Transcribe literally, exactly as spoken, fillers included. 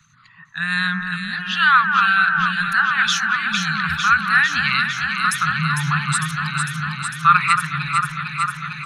آمم، نرجع ونتابع شوي من أخبار تانية، خاصة إنه مايكروسوفت طرحت